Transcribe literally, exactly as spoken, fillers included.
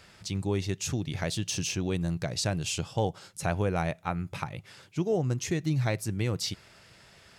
经过一些处理还是迟迟未能改善的时候才会来安排。如果我们确定孩子没有其